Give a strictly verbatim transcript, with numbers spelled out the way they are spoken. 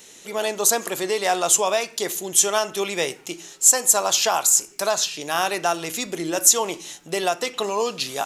rimanendo sempre fedele alla sua vecchia e funzionante Olivetti, senza lasciarsi trascinare dalle fibrillazioni della tecnologia